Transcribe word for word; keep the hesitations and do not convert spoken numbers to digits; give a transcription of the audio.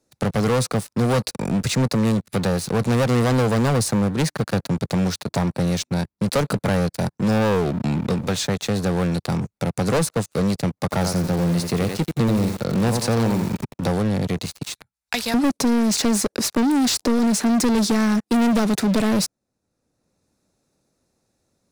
про подростков. Ну вот, почему-то мне не попадается. Вот, наверное, Ивановы Ивановы самое близко к этому, потому что там, конечно, не только про это, но большая часть довольно там про подростков, они там показаны довольно стереотипными, но в целом довольно реалистично. А я вот э, сейчас вспомнила, что на самом деле я иногда вот выбираю